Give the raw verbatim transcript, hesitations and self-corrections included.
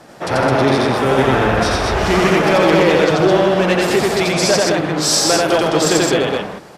Time reduces thirty minutes. You can go here, there's one minute fifteen seconds left on the Pacific.